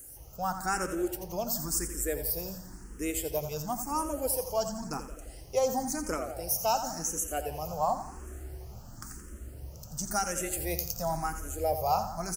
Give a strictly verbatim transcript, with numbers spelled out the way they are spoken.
com a cara do último dono. Se você quiser, você deixa da mesma forma, você pode mudar. E aí vamos entrar. Tem escada, essa escada é manual. De cara a gente vê que tem uma máquina de lavar. Olha